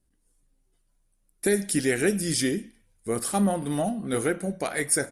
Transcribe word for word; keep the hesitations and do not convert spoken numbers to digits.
Tel qu'il est rédigé, votre amendement ne répond pas exactement